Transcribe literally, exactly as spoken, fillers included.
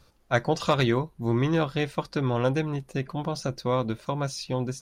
A contrario, vous minorez fortement l'indemnité compensatoire de formation destinée